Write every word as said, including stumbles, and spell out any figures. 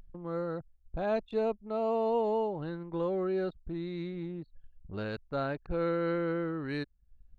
summer, patch of snow and glorious peace. Let thy courage